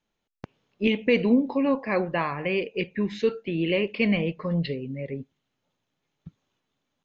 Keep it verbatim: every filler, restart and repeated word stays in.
Il peduncolo caudale è più sottile che nei congeneri.